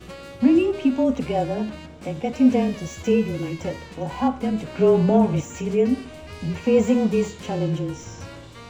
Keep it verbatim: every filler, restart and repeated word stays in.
Bringing people together and getting them to stay united will help them to grow more resilient in facing these challenges.